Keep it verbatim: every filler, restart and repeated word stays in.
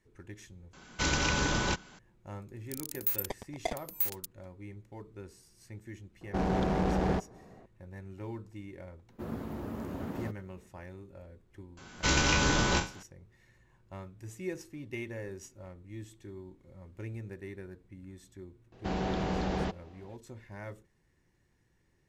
prediction. Um, if you look at the C sharp code, uh, we import the Syncfusion P M M L and then load the uh, P M M L file uh, to processing. Um, the C S V data is uh, used to uh, bring in the data that we used to. Uh, we also have